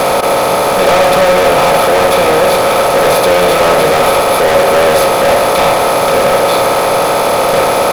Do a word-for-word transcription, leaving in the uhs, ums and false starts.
The auditorium will have four chairs with a stage large enough for various